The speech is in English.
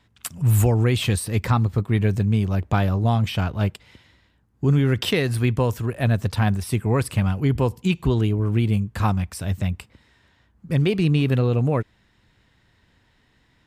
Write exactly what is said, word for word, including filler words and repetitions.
voracious a comic book reader than me, like by a long shot. Like when we were kids, we both, and at the time the Secret Wars came out, we both equally were reading comics, I think. And maybe me even a little more.